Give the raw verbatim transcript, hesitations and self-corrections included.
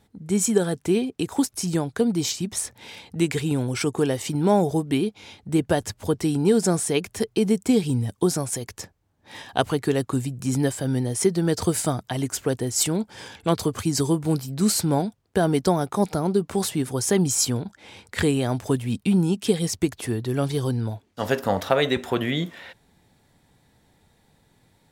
Déshydratés et croustillants comme des chips, des grillons au chocolat finement enrobé, des pâtes protéinées aux insectes et des terrines aux insectes. Après que la covid dix-neuf a menacé de mettre fin à l'exploitation, l'entreprise rebondit doucement, permettant à Quentin de poursuivre sa mission, créer un produit unique et respectueux de l'environnement. En fait, quand on travaille des produits,